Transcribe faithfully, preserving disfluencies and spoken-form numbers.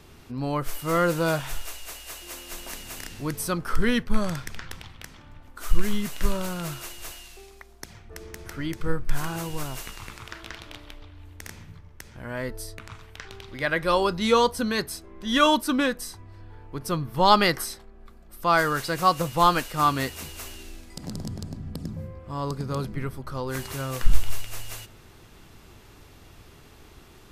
More further. With some creeper. Creeper. Creeper power. Alright. We gotta go with the ultimate. The ultimate. With some vomit fireworks. I call it the vomit comet. Oh, look at those beautiful colors go.